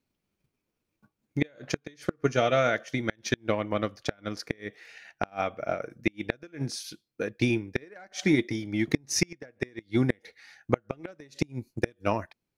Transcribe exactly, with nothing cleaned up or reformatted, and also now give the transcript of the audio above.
Yeah, Cheteshwar Pujara actually mentioned on one of the channels ke, uh, uh, the Netherlands uh, team, they're actually a team. You can see that they're a unit, but Bangladesh team, they're not.